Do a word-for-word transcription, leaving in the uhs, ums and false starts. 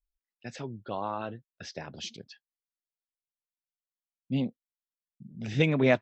That's how God established it. I mean, the thing that we have